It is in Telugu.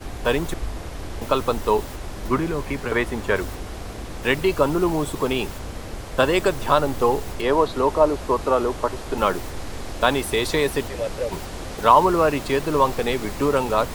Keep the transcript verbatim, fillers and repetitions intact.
ధరించి సంకల్పంతో గుడిలోకి ప్రవేశించారు. రెడ్డి కన్నులు మూసుకొని తదేక ధ్యానంతో ఏవో శ్లోకాలు స్తోత్రాలు పఠిస్తున్నాడు. కానీ శేషయ్య శెట్టి మాత్రం రాముల వారి చేతుల వంకనే విడ్డూరంగా